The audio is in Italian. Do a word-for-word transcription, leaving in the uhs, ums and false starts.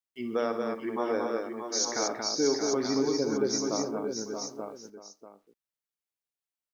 Inverno, primavera, scarse o quasi nulle nell'estate.